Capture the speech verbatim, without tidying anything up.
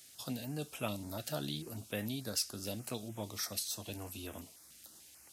Am Wochenende planen Natalie und Benny, das gesamte Obergeschoss zu renovieren.